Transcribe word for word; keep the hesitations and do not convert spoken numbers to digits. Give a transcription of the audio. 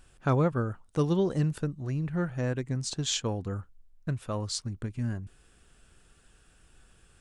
However, the little infant leaned her head against his shoulder and fell asleep again.